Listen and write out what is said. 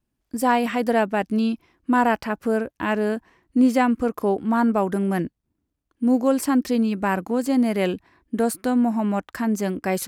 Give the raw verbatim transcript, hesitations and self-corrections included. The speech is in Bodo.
जाय हायदराबादनि माराठाफोर आरो निजामफोरखौ मान बाउदोंमोन, मुगल सान्थ्रिनि बारग' जेनेरेल द'स्त महम्मद खानजों गायसनजादोंमोन।